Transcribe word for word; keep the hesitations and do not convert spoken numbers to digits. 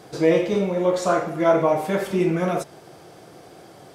Baking, it looks like we've got about fifteen minutes.